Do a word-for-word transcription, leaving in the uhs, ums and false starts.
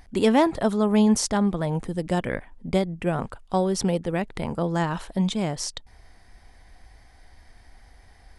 The event of Lorraine stumbling through the gutter, dead drunk, always made the rectangle laugh and jest.